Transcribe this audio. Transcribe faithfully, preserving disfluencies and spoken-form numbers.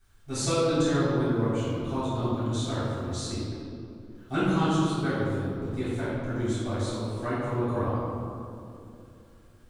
The sudden and terrible interruption caused Duncan to start from his seat, unconscious of everything but the effect produced by so frightful a crime.